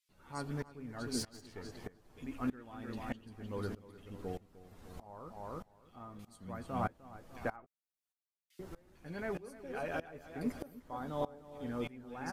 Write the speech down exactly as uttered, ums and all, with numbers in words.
cosmically narcissistic the underlying intentions and motives of people are. are. Um, so I thought that. And then I will say, I, I think the final, you know, the last